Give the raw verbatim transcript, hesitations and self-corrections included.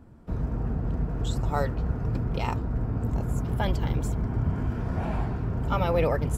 Which is hard. Yeah, that's fun times. On my way to Oregon State.